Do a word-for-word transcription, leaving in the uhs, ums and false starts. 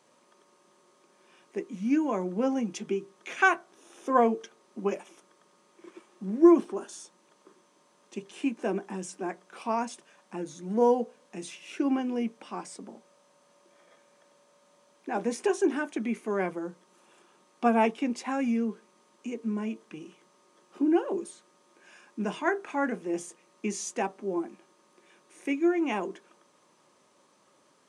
that you are willing to be cutthroat with, ruthless, to keep them as that cost as low as humanly possible. Now, this doesn't have to be forever, but I can tell you it might be. Who knows? And the hard part of this is step one, figuring out